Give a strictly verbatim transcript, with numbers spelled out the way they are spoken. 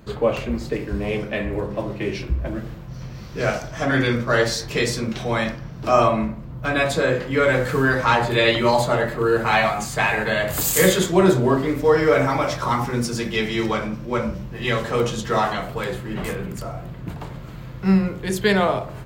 The question, state your name and your publication. Henry? Yeah, Henry Price, case in point. Um, Aneta, you had a career high today. You also had a career high on Saturday. It's just what is working for you, and how much confidence does it give you when, when you know, coach is drawing up plays for you to get it inside? Mm, it's been a